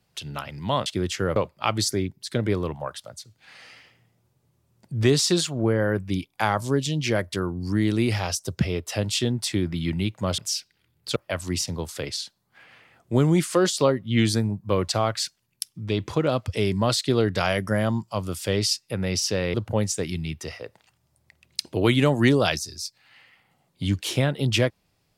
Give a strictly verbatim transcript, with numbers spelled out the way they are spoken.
to nine months. So obviously, it's going to be a little more expensive. This is where the average injector really has to pay attention to the unique muscles. So every single face. When we first start using Botox, they put up a muscular diagram of the face and they say the points that you need to hit. But what you don't realize is you can't inject